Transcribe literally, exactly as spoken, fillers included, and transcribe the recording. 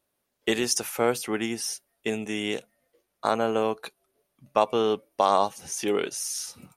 It is the first release in the Analogue Bubble Bath series.